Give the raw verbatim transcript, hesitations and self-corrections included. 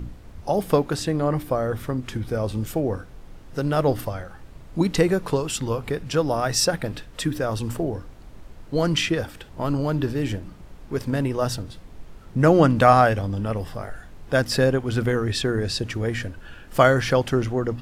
all focusing on a fire from two thousand four, the Nuttall Fire. We take a close look at July second, two thousand four. One shift on one division, with many lessons. No one died on the Nuttall Fire. That said, it was a very serious situation. Fire shelters were deployed.